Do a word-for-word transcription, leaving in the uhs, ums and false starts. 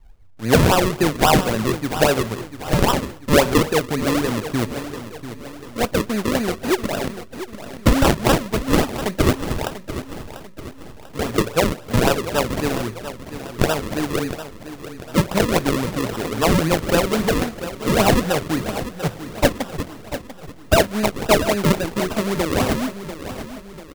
How do you think confident this is better than what they can do in the future? What they can do in the future? Not what they can do. What they hope and how they can deal with it. How they will. They can do in the future. You know, no buildings in it? You know, how is that free? Every second that they continue to work.